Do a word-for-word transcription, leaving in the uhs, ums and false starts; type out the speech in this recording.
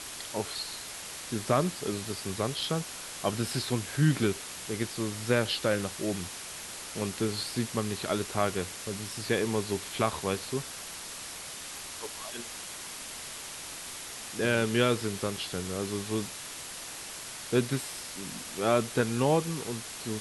aufs Sand, also das ist ein Sandstrand, aber das ist so ein Hügel, der geht so sehr steil nach oben. Und das sieht man nicht alle Tage, weil das ist ja immer so flach, weißt du? Ähm, ja, sind Sandstrände. Also so, äh, das, ja, der Norden und so